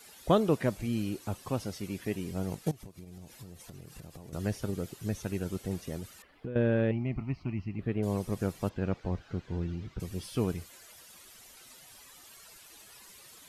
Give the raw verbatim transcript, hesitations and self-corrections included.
Quando capii a cosa si riferivano, un pochino, onestamente, la paura mi è salita tutta insieme. Eh, I miei professori si riferivano proprio al fatto del rapporto con i professori.